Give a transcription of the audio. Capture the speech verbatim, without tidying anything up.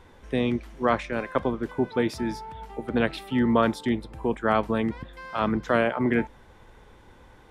thing, Russia, and a couple of other cool places over the next few months, doing some cool traveling, um, and try. I'm gonna